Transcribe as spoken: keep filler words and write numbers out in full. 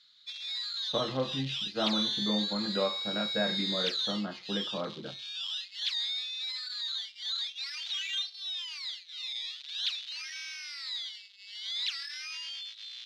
سالها پیش، زمانی که به عنوان داوطلب در بیمارستان مشغول کار بودم.